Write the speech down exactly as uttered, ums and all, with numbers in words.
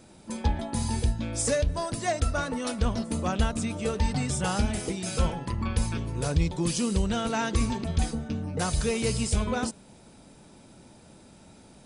C'est bon Dieu bagnon dans fanatique yo di design vivant. La nuit qu'au jour nous dans la vie, n'a créé qui sont pas